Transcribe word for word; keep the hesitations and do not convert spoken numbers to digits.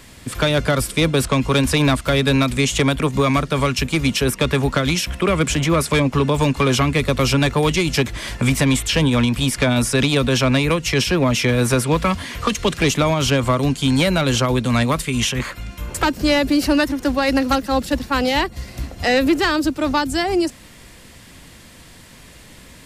W kajakarstwie bezkonkurencyjna w K jeden na dwieście metrów była Marta Walczykiewicz z K T W Kalisz, która wyprzedziła swoją klubową koleżankę Katarzynę Kołodziejczyk. Wicemistrzyni olimpijska z Rio de Janeiro cieszyła się ze złota, choć podkreślała, że warunki nie należały do najłatwiejszych. Ostatnie pięćdziesiąt metrów to była jednak walka o przetrwanie. Wiedziałam, że prowadzę. Nie